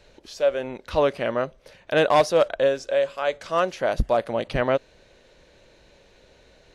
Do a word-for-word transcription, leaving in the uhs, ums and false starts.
seven color camera, and it also is a high contrast black and white camera.